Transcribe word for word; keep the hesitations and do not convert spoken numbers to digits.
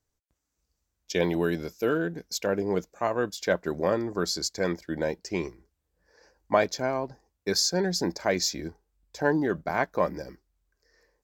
January the third, starting with Proverbs chapter one, verses ten through nineteen. My child, if sinners entice you, turn your back on them.